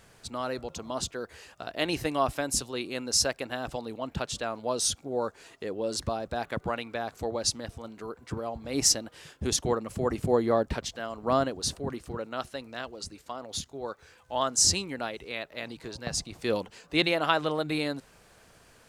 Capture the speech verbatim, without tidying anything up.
was not able to muster uh, anything offensively in the second half. Only one touchdown was scored. It was by backup running back for West Mifflin, Dur Darrell Mason, who scored on a forty-four yard touchdown run. It was forty-four to nothing. That was the final score on senior night at Andy Kuznetsky Field. The Indiana High Little Indians